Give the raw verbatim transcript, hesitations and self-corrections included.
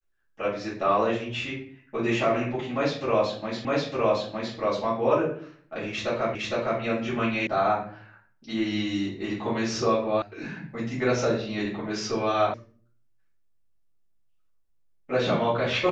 para visitá-la, a gente eu deixava ele um pouquinho mais próximo, mais próximo, mais próximo. Agora a gente está caminhando de manhã, tá? E ele começou agora, muito engraçadinho, ele começou a para chamar o cachorro.